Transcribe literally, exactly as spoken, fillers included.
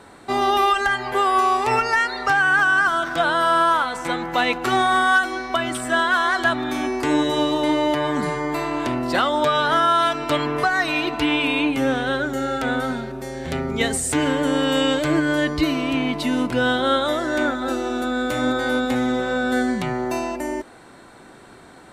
Bulan-bulan bakal sampaikan pai salamku, jawabkan pai dia, nya sedih juga.